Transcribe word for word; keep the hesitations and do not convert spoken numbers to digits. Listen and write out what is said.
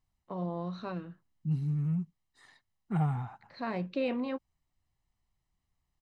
อ๋อค่ะอือหืออ่าขายเกมเนี่ย